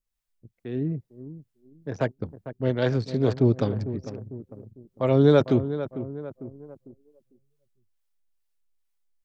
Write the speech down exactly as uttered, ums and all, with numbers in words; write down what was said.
Ok, exacto. Bueno, eso sí no estuvo tan difícil. Ahora léela tú.